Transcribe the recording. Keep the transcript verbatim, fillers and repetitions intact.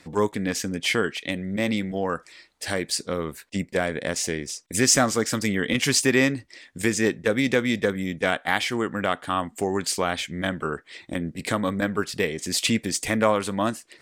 brokenness in the church, and many more types of deep dive essays. If this sounds like something you're interested in, visit www.asherwhitmer.com forward slash member and become a member today. It's as cheap as ten dollars a month.